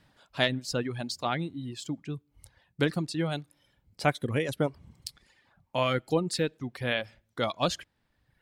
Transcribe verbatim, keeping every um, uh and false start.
har jeg inviteret Johan Strange i studiet. Velkommen til, Johan. Tak skal du have, Asbjørn. Og grunden til, at du kan gøre os